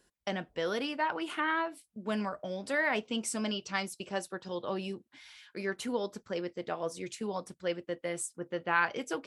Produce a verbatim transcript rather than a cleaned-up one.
an ability that we have when we're older. I think so many times because we're told, oh, you, or you're too old to play with the dolls. You're too old to play with the this, with the that. It's okay